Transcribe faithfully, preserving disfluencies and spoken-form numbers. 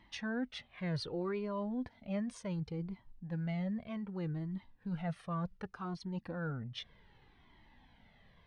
Church has aureoled and sainted the men and women who have fought the cosmic urge.